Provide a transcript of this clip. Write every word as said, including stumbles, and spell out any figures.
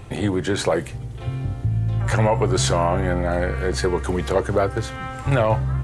He would just like come up with a song, and I, I'd say, well, can we talk about this? No.